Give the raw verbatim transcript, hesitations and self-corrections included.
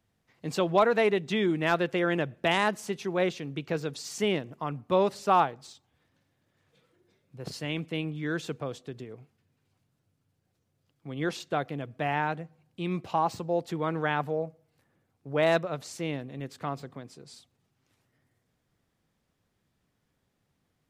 And so what are they to do now that they are in a bad situation because of sin on both sides? The same thing you're supposed to do. When you're stuck in a bad, impossible to unravel web of sin and its consequences.